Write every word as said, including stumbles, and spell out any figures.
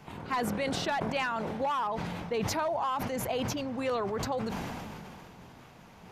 has been shut down while they tow off this eighteen-wheeler. We're told the